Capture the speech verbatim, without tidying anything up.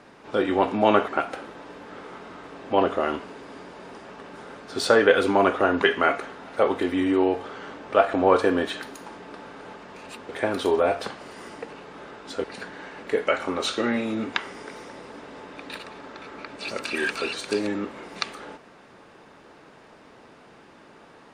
that you want monochrome. monochrome. So save it as a monochrome bitmap. That will give you your black and white image. Cancel that. So get back on the screen. Hopefully it's focused in.